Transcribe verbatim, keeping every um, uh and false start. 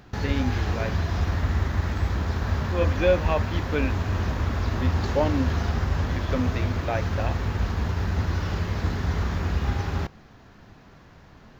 danger, like to observe how people respond to something like that.